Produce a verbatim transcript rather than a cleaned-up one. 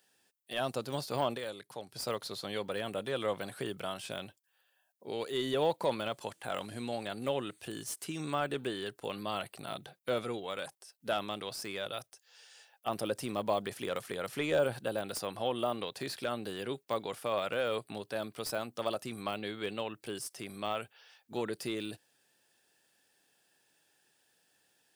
Jag antar att du måste ha en del kompisar också som jobbar i andra delar av energibranschen. Och I E A kom en rapport här om hur många nollpristimmar det blir på en marknad över året. Där man då ser att antalet timmar bara blir fler och fler och fler. Där länder som Holland och Tyskland i Europa går före. Upp mot en procent av alla timmar nu är nollpristimmar. Går du till